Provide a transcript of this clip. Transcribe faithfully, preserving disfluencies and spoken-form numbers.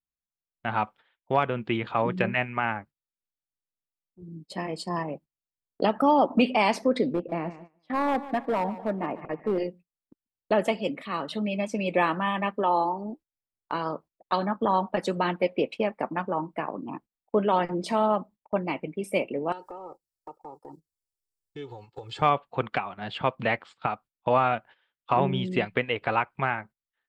นะครับเพราะว่าดนตรีเขาจะอือฮึแน่นมากอืมใช่ๆแล้วก็ Big Ass พูดถึง Big Ass ชอบนักร้องคนไหนคะคือเราจะเห็นข่าวช่วงนี้น่าจะมี drama นักร้องเอ่อเอานักร้องปัจจุบันไปเปรียบเทียบกับนักร้องเก่าเนี่ยคุณรอนชอบคนไหนเป็นพิเศษหรือว่าก็พอๆกันคือผมผมชอบคนเก่านะชอบ Dax ครับเพราะว่าเขาอืมีเสียงเป็นมเอกลักษณ์มาก